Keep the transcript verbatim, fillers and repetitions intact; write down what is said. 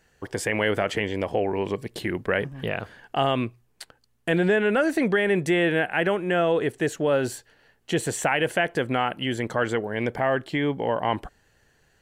work the same way without changing the whole rules of the cube, right? Mm-hmm. Yeah. Um, and then another thing Brandon did, and I don't know if this was just a side effect of not using cards that were in the powered cube or on